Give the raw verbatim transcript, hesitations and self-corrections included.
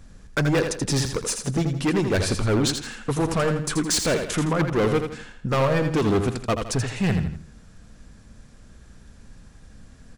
And yet it is but the beginning, I suppose, of what I am to expect from my brother, now I am delivered up to him.